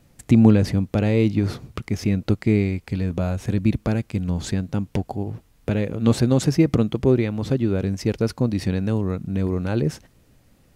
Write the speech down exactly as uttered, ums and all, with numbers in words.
estimulación para ellos, porque siento que, que les va a servir para que no sean tampoco, para, no sé, no sé si de pronto podríamos ayudar en ciertas condiciones neuro, neuronales